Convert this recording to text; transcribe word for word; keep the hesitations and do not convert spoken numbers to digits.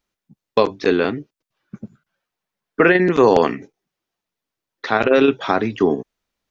Bob Dylan, Bryn Vaughan, Carol Parry Jones.